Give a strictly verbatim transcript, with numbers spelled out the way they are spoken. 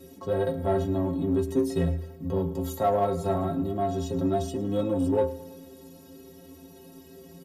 ważną inwestycję, bo powstała za niemalże siedemnaście milionów złotych.